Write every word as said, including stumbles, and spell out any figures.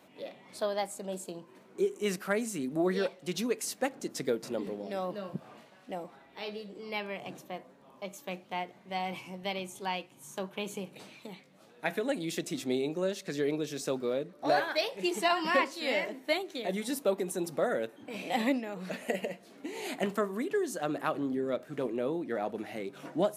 Yeah, so that's amazing. It is crazy. Were yeah. Did you expect it to go to number one? No, no, no. I did never expect expect that that that it's like so crazy. Yeah. I feel like you should teach me English because your English is so good. Oh, like, thank you so much. Yeah. Thank you. Have you just spoken since birth? No. And for readers um, out in Europe who don't know your album, Hey, what